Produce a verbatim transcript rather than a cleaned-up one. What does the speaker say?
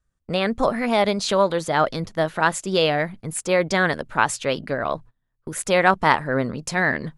Nan put her head and shoulders out into the frosty air and stared down at the prostrate girl, who stared up at her in return.